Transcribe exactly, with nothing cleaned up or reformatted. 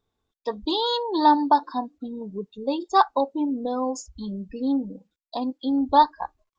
The Bean Lumber Company would later open mills in Glenwood and in Baker.